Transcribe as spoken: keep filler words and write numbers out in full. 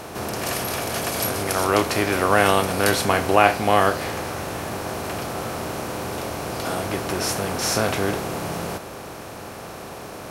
I'm going to rotate it around, and there's my black mark. I'll get this thing centered.